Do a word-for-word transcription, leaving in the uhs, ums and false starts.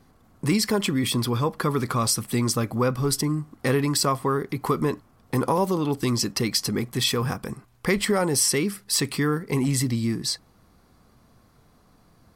These contributions will help cover the cost of things like web hosting, editing software, equipment, and all the little things it takes to make this show happen. Patreon is safe, secure, and easy to use.